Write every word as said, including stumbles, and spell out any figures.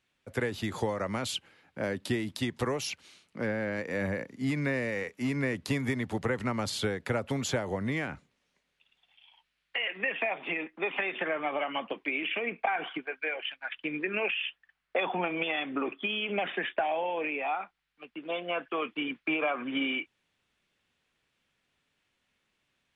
τρέχει η χώρα μας και η Κύπρος. Είναι, είναι κίνδυνοι που πρέπει να μας κρατούν σε αγωνία. Ε, δεν, θα, δεν θα ήθελα να δραματοποιήσω. Υπάρχει βεβαίως ένας κίνδυνος. Έχουμε μια εμπλοκή. Είμαστε στα όρια, με την έννοια το ότι οι πύραυλοι